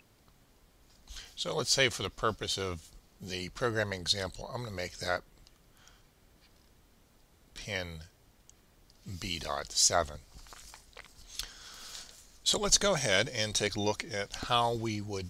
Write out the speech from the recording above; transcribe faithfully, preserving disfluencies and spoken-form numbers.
So let's say for the purpose of the programming example, I'm going to make that pin B dot seven. So let's go ahead and take a look at how we would